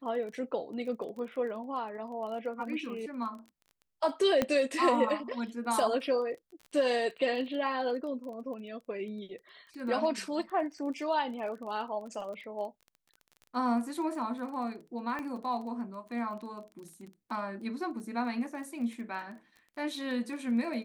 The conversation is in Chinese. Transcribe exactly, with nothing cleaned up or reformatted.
好像有只狗，那个狗会说人话，然后完了之后他们是是吗？啊，对对对，哦、我知道。小的时候，对，感觉是大家的共同的童年回忆。是的。然后除了看书之外，你还有什么爱好吗？小的时候？嗯，其实我小的时候，我妈给我报过很多非常多的补习，呃，也不算补习班吧，应该算兴趣班。但是就是没有一